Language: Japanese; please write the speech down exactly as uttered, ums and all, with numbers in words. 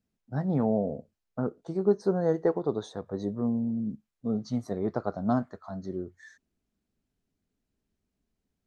何を、あ、結局そのやりたいこととしてはやっぱ自分の人生が豊かだなって感じる